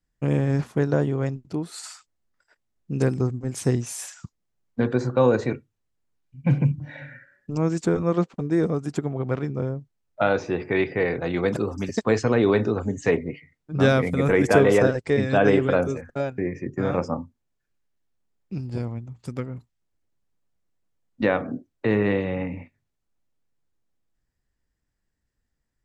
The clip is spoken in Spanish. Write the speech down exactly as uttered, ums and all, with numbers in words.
Eh, fue la Juventus del dos mil seis. Después acabo de decir. No has dicho, no has respondido, has dicho como que me rindo ya. Ah, sí, es que dije la Juventus dos mil, puede ser la Juventus dos mil seis, dije, ¿no? Ya, Que- pero no has Entre dicho, Italia ¿sabes y, qué? Es la Italia y Juventus. Francia. Tal. Sí, sí, tienes Ah, razón. ya, bueno, te toca. Ya, eh,